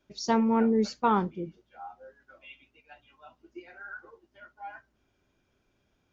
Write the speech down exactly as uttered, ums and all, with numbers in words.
if someone responded.